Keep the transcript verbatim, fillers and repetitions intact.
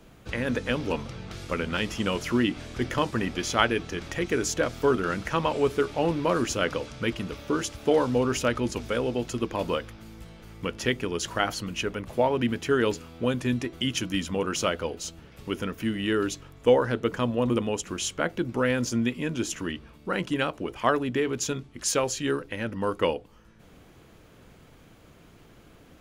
and emblem. But in nineteen oh three, the company decided to take it a step further and come out with their own motorcycle, making the first Thor motorcycles available to the public. Meticulous craftsmanship and quality materials went into each of these motorcycles. Within a few years, Thor had become one of the most respected brands in the industry, ranking up with Harley-Davidson, Excelsior, and Merkel.